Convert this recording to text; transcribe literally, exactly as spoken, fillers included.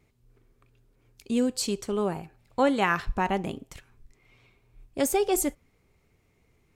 E o título é Olhar para Dentro. Eu sei que esse